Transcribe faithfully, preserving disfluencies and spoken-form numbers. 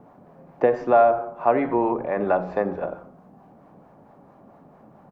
Tesla, Haribo and La Senza.